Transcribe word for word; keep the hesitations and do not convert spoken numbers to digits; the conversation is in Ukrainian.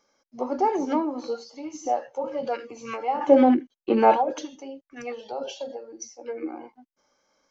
Богдан знову зустрівся поглядом із Морятином і нарочитий, ніж довше дивився на нього.